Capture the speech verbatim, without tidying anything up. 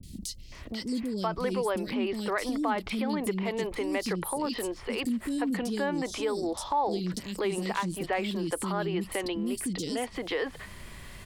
But Liberal M Ps threatened by Teal independents in metropolitan seats have confirmed the deal will hold, leading to accusations the party is sending mixed messages.